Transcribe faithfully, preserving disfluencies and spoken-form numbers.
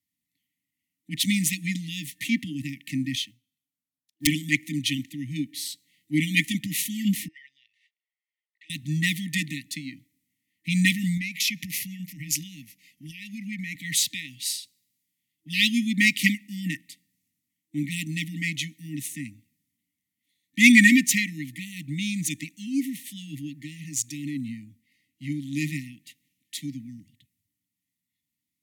which means that we love people without condition. We don't make them jump through hoops. We don't make them perform for our love. God never did that to you. He never makes you perform for his love. Why would we make our spouse? Why would we make him earn it when God never made you earn a thing? Being an imitator of God means that the overflow of what God has done in you, you live out to the world.